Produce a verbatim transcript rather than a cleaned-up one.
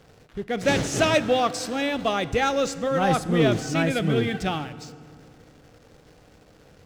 Here comes that sidewalk slam by Dallas Murdoch. Nice we have seen nice it a million move. times.